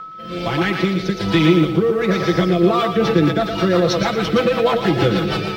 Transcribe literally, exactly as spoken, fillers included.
By nineteen sixteen, the brewery has become the largest industrial establishment in Washington.